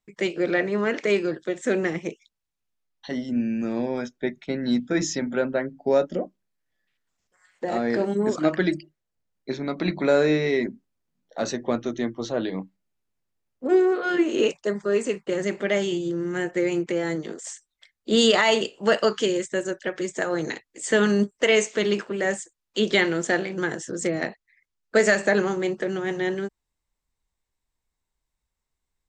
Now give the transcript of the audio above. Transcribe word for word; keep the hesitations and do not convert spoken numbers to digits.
Te digo el animal, te digo el personaje. Ay, no, es pequeñito y siempre andan cuatro. A Da ver, como, es una peli, es una película de ¿hace cuánto tiempo salió? uy, te puedo decir que hace por ahí más de veinte años. Y hay, bu- ok, esta es otra pista buena. Son tres películas y ya no salen más. O sea, pues hasta el momento no han anunciado.